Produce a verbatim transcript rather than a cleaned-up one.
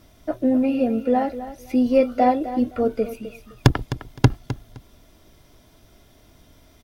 Un ejemplar sigue tal hipótesis.